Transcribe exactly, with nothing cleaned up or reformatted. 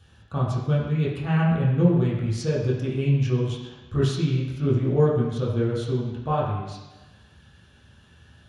Consequently, it can in no way be said that the angels proceed through the organs of their assumed bodies.